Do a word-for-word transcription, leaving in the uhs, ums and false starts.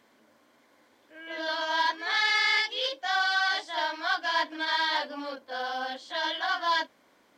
Logatma gitu semogat magmuto sologat